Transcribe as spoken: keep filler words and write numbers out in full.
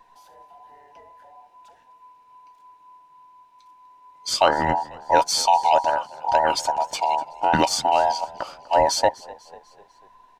Sayın Yatsı Haber Gazetesi üyesi Ayşe